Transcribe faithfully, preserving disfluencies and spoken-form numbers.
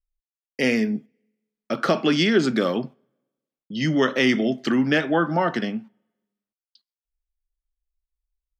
And a couple of years ago, you were able, through network marketing,